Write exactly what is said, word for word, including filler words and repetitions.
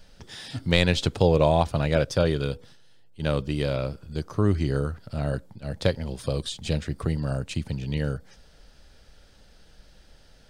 managed to pull it off. And I got to tell you, the, you know, the, uh, the crew here, our, our technical folks, Gentry Creamer, our chief engineer,